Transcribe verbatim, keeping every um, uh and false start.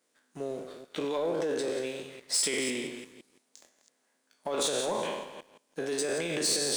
Move throughout the journey steadily. Also note that the journey distance